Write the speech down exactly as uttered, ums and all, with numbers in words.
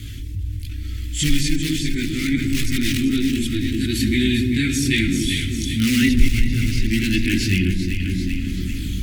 Solicito ao secretário que faça a leitura do expediente recebido de terceiros. Não há expediente recebido de terceiros.